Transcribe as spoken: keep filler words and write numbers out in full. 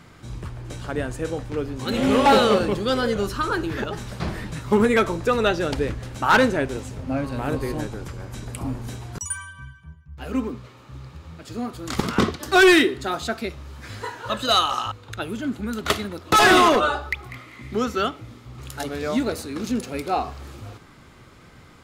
다리 한 세 번 부러진. 아니 그러면 육아 난이도 상 아닌가요? 어머니가 걱정은 하셨는데 말은 잘 들었어요. 말 잘 말은 되게 잘 들었어요. 아, 아 여러분, 아, 죄송합니다. 저는 아, 어이! 자 시작해. 갑시다. 아 요즘 보면서 느끼는 것. 아유! 뭐였어요? 아니 왜요? 이유가 있어요. 요즘 저희가